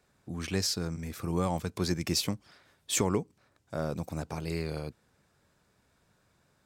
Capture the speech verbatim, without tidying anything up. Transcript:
où je laisse mes followers en fait poser des questions sur l'eau. Euh, donc on a parlé euh,